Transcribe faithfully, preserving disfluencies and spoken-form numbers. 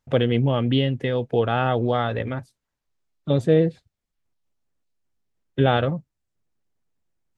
por el mismo ambiente o por agua, además. Entonces, claro,